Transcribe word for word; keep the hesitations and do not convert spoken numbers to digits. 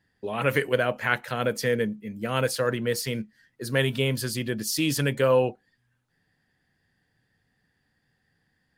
a lot of it without Pat Connaughton, and, and Giannis already missing as many games as he did a season ago.